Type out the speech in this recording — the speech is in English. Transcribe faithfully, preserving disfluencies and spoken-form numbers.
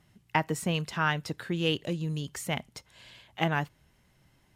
at the same time to create a unique scent. And I